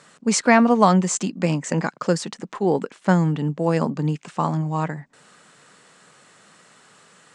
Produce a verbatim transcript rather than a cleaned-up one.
We scrambled along the steep banks and got closer to the pool that foamed and boiled beneath the falling water.